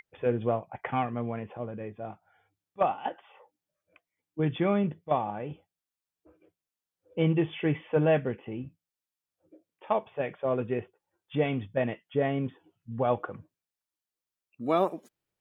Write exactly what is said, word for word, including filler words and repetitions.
episode as well. I can't remember when his holidays are. But we're joined by industry celebrity, top sexologist, James Bennett. James, welcome. Well,